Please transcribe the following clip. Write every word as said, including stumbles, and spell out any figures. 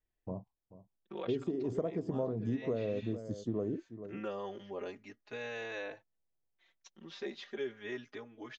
Ó. Eu acho que eu tô Esse, me será que esse queimando moranguito é verde. desse estilo aí? Não, o moranguito é. Não sei descrever, ele tem um gosto